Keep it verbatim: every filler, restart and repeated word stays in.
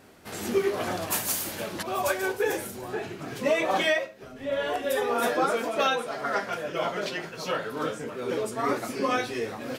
Oh, what is this? Naked? Yeah, yeah, yeah.